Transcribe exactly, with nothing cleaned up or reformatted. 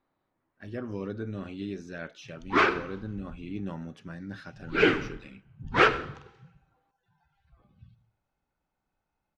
اگر وارد ناحیهی زرد شویم وارد ناحیهی نامطمئن خطرناک شده‌ایم.